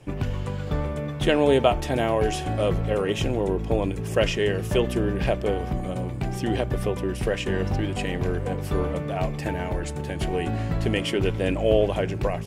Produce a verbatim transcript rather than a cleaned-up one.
Generally about ten hours of aeration, where we're pulling fresh air, filtered HEPA, uh, through HEPA filters, fresh air through the chamber for about ten hours potentially, to make sure that then all the hydrogen peroxide